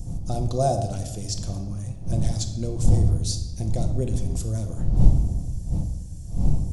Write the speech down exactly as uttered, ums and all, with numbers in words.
I'm glad that I faced Conway and asked no favors and got rid of him forever.